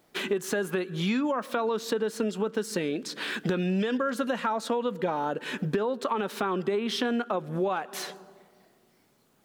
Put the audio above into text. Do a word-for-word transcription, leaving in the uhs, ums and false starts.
It says that you are fellow citizens with the saints, the members of the household of God, built on a foundation of what?